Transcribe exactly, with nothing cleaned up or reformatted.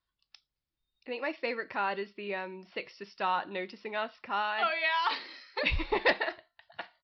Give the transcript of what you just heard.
I think my favourite card is the um six to start noticing us card. Oh yeah!